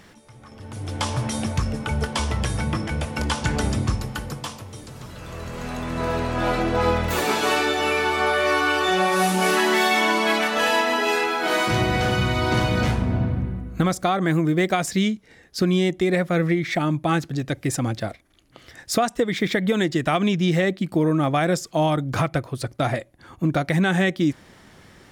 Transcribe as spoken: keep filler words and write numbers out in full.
नमस्कार, मैं हूं विवेक आसरी। सुनिए तेरह फरवरी शाम पाँच बजे तक के समाचार। स्वास्थ्य विशेषज्ञों ने चेतावनी दी है कि कोरोना वायरस और घातक हो सकता है। उनका कहना है कि